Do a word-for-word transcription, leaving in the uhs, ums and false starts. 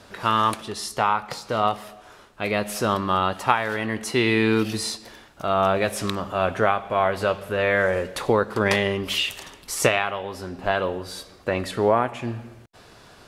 Comp, just stock stuff. I got some uh, tire inner tubes. Uh, I got some uh, drop bars up there, a torque wrench, saddles and pedals. Thanks for watching.